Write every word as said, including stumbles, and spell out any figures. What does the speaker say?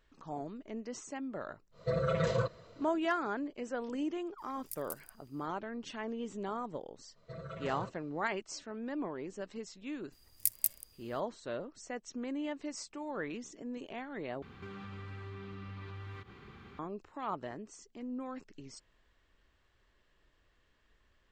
home in December. Mo Yan is a leading author of modern Chinese novels. He often writes from memories of his youth. He also sets many of his stories in the area Province in northeast